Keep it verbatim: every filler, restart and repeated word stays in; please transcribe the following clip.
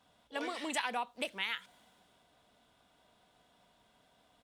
แล้วมึงมึงจะ adopt เด็กไหมอะ